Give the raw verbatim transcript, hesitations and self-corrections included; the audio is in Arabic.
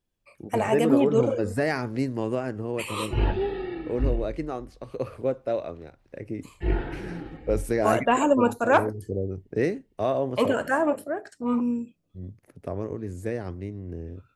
انا وكنت دايما عجبني اقول هم دور. ازاي عاملين موضوع ان هو تناسل. اقول هو اكيد ما عندوش أخ- اخوات توأم يعني اكيد. بس عجبني وقتها لما أوي اتفرجت، الموضوع ده. ايه اه اول ما انت اتفرجت. وقتها لما اتفرجت مم. مم. كنت عمال اقول ازاي عاملين